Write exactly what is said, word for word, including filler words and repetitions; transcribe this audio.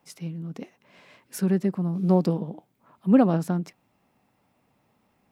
しているので、それでこの喉を村正さんって